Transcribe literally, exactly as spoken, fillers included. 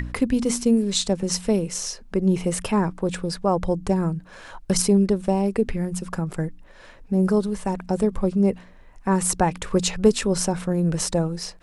could be distinguished of his face, beneath his cap, which was well pulled down, assumed a vague appearance of comfort, mingled with that other poignant aspect which habitual suffering bestows.